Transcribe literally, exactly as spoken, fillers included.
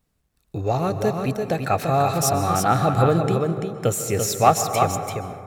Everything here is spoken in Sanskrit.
वातपित्तकफाः समानाः भवन्ति तस्य स्वास्थ्यं